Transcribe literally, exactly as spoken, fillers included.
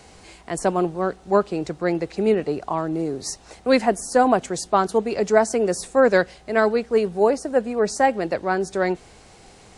and someone wor working to bring the community our news. And we've had so much response. We'll be addressing this further in our weekly Voice of the Viewer segment that runs during